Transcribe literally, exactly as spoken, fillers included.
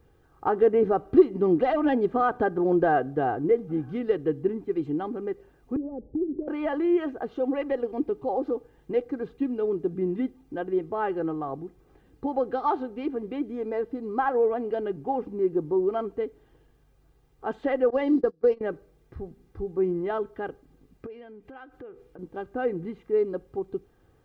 Aga rehefa pridongay ona ny fahatadonda da nel vigile da drinke visinam met hoe realias asomre belle gonte koso ne kostuum na unte binlit na de baga na labu po bagage de van be die merfin maro ran gana gos ne gebourante a said away the brain a pu pu binal kar een tractor een tractor in discreet na porto